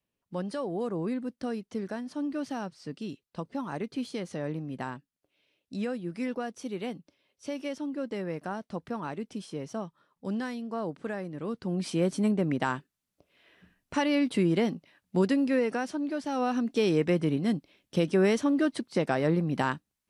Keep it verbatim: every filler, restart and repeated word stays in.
먼저 오월 오일부터 이틀간 선교사 합숙이 덕평 알유티씨에서 열립니다. 이어 육일과 칠일엔 세계 선교대회가 덕평 알유티씨에서 온라인과 오프라인으로 동시에 진행됩니다. 팔일 주일엔 모든 교회가 선교사와 함께 예배드리는 개교회 선교축제가 열립니다.